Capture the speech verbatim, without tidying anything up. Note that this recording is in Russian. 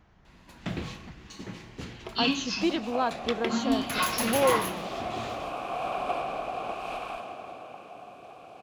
А четыре Влад превращается в клоуна.